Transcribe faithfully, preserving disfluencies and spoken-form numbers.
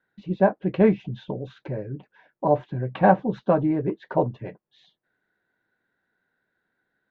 its application source code after a careful study of its contents.